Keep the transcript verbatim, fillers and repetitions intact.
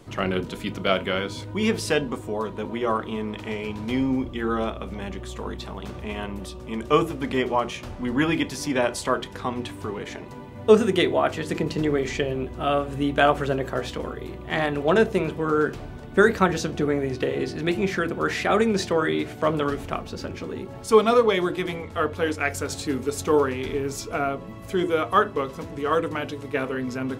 trying to defeat the bad guys. We have said before that we are in a new era of Magic storytelling, and in Oath of the Gatewatch, we really get to see that start to come to fruition. Oath of the Gatewatch is the continuation of the Battle for Zendikar story, and one of the things we're very conscious of doing these days is making sure that we're shouting the story from the rooftops, essentially. So another way we're giving our players access to the story is uh, through the art book, The Art of Magic the Gathering Zendikar.